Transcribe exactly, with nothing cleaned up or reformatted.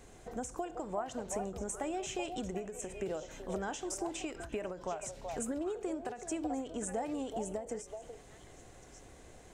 Насколько важно ценить настоящее и двигаться вперед, в нашем случае в первый класс. Знаменитые интерактивные издания издательств